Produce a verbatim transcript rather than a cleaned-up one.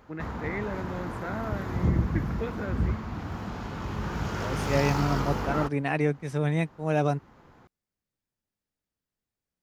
una estrella cuando avanzaban y cosas así. O sea, había unos mods tan ordinarios que se ponían como la pantalla.